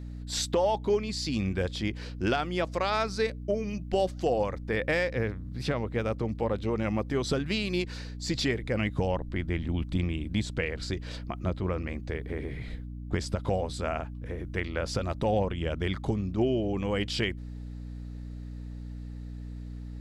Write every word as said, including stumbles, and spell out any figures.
Sto con i sindaci. La mia frase un po' forte, eh? Eh, diciamo che ha dato un po' ragione a Matteo Salvini. Si cercano i corpi degli ultimi dispersi, ma naturalmente eh, questa cosa eh, della sanatoria, del condono, eccetera,